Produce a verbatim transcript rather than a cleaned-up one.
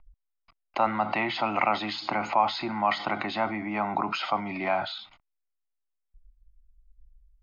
Tanmateix, el registre fòssil mostra que ja vivia en grups familiars.